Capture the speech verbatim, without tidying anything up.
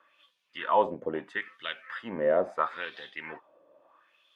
Die Außenpolitik bleibt primär Sache der Demokratien.